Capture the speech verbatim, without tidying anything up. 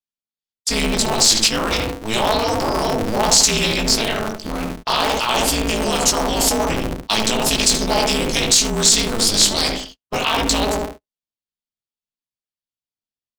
David's wants security. We all know Burrow wants T. Higgins there. Right. I, I think they will have trouble affording him. I don't think it's a good idea to pay two receivers this way, but I don't